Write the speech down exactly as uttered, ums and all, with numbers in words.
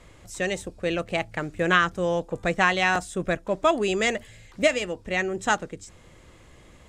Su quello che è campionato Coppa Italia, Supercoppa Women. Vi avevo preannunciato che ci